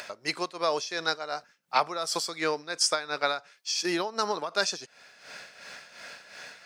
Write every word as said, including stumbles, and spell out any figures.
御言葉を教えながら、油注ぎを、ね、伝えながら、いろんなもの、私たち